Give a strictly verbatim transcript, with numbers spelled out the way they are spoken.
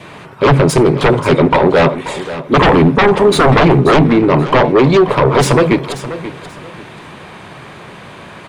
喺份聲明中係咁講㗎，美國聯邦通訊委員會面臨國會要求喺十一月